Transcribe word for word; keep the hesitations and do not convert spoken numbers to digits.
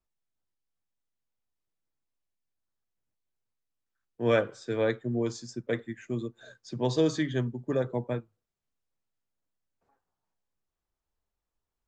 Ouais, c'est vrai que moi aussi, c'est pas quelque chose. C'est pour ça aussi que j'aime beaucoup la campagne.